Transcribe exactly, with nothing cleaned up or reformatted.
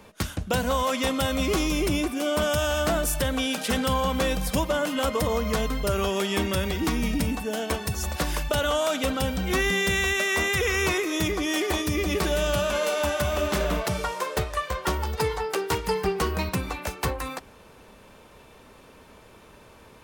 برای من عید است دمی که نام تو بر لبایت، برای من عید است، برای من عید